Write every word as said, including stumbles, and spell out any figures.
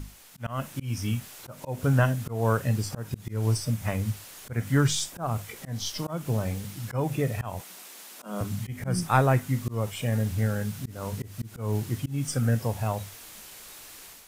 not easy to open that door and to start to deal with some pain. But if you're stuck and struggling, go get help. Um, because I, like you, grew up, Shannon, hearing, you know, if you go, if you need some mental health,